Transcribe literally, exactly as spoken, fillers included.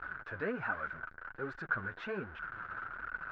Today, however, there was to come a change.